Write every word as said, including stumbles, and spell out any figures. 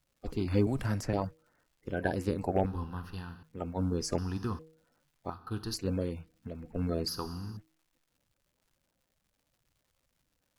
Thì Haywood Hansel thì là đại diện của Bomber Mafia, là một con người sống lý tưởng, và Curtis LeMay là một con người sống